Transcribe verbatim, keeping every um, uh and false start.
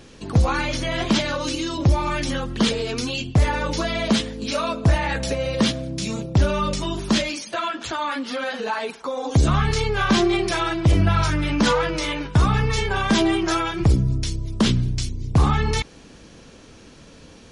Why the hell you wanna play me that way? You're bad, babe. You double-faced entendre. Life goes on and on and on and on and on and on and on and on.